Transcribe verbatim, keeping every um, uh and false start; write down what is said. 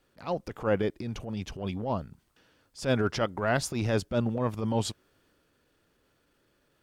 out the credit in twenty twenty-one. Senator Chuck Grassley has been one of the most